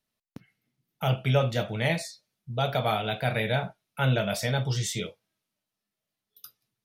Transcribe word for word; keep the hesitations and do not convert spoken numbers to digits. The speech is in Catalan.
El pilot japonès va acabar la carrera en la desena posició.